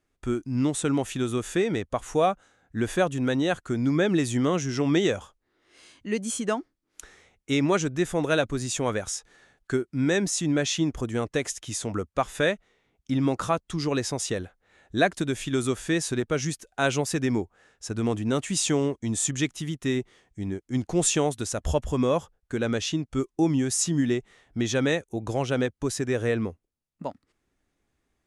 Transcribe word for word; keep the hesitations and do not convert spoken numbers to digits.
peut non seulement philosopher, mais parfois le faire d'une manière que nous-mêmes les humains jugeons meilleure. Le dissident ? Et moi je défendrais la position inverse, que même si une machine produit un texte qui semble parfait, il manquera toujours l'essentiel. L'acte de philosopher, ce n'est pas juste agencer des mots. Ça demande une intuition, une subjectivité, une, une conscience de sa propre mort que la machine peut au mieux simuler, mais jamais, au grand jamais, posséder réellement. Bon.